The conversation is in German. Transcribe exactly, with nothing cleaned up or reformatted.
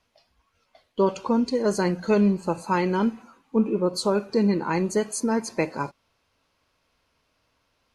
Dort konnte er sein Können verfeinern und überzeugte in den Einsätzen als Backup.